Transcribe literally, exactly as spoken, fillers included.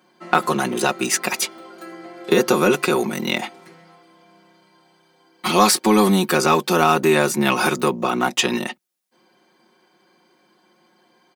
ako na ňu zapískať. Je to veľké umenie. Hlas poľovníka z autorádia znel hrdo ba nadšene.